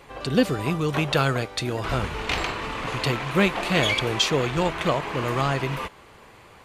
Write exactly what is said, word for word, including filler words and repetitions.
Delivery will be direct to your home. We take great care to ensure your clock will arrive in